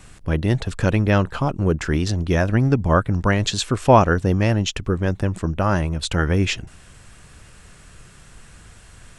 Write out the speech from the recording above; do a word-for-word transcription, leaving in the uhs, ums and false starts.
By dint of cutting down cottonwood trees and gathering the bark and branches for fodder, they managed to prevent them from dying of starvation.